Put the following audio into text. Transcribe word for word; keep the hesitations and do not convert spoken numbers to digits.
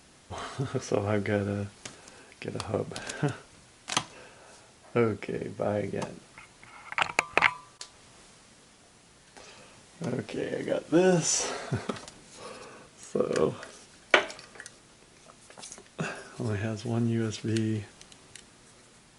So I've got to get a hub. Okay, bye again. Okay, I got this. So only has one U S B.